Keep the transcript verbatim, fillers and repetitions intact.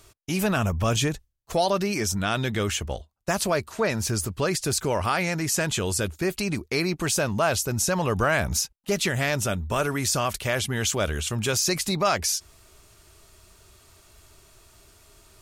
Even on a budget, quality is non-negotiable. That's why Quince is the place to score high-end essentials at fifty to eighty percent less than similar brands. Get your hands on buttery soft cashmere sweaters from just sixty bucks.